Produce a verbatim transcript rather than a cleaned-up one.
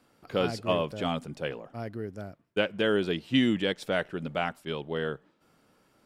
because of Jonathan Taylor. I agree with that. That there is a huge X factor in the backfield where